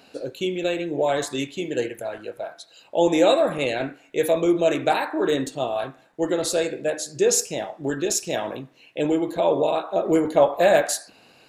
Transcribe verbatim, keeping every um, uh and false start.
accumulating, y is the accumulated value of x. On the other hand, if I move money backward in time, we're going to say that that's discount. We're discounting, and we would call y, uh, we would call x